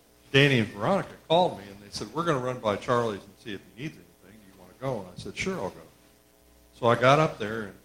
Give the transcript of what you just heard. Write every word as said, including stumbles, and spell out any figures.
Danny and Veronica called me, and they said, we're going to run by Charlie's and see if he needs anything. Do you want to go? And I said, sure, I'll go. So I got up there, and